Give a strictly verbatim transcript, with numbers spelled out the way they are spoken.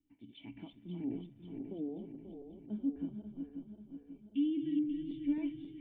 to check up the mood or a hookup. Even stress